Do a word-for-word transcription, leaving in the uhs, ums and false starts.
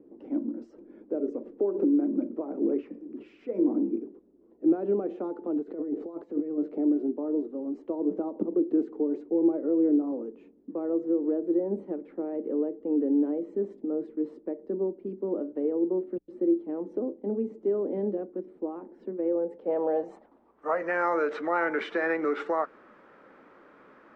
cameras. That is a Fourth Amendment violation, and shame on you. Imagine my shock upon discovering flock surveillance cameras in Bartlesville installed without public discourse or my earlier knowledge. Bartlesville residents have tried electing the nicest, most respectable people available for city council, and we still end up with flock surveillance cameras. Right now, it's my understanding those flock